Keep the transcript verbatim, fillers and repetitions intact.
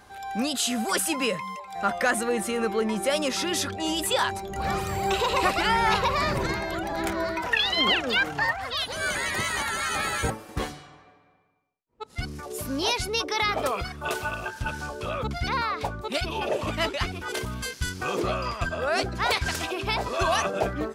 Ничего себе! Оказывается, инопланетяне шишек не едят. Снежный городок.